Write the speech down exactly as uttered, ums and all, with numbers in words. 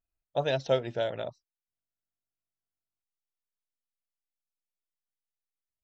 I think that's totally fair enough.